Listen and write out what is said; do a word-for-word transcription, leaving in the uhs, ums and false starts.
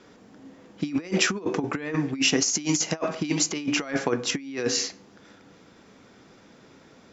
He went through a program which has since helped him stay dry for three years.